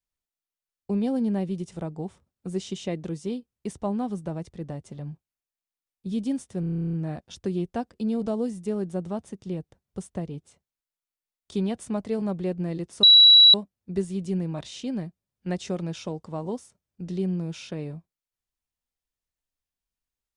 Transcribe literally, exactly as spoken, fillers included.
Умело ненавидеть врагов, защищать друзей и сполна воздавать предателям. Единственное, что ей так и не удалось сделать за двадцать лет – постареть. Кеннет смотрел на бледное лицо, без единой морщины, на черный шелк волос, длинную шею.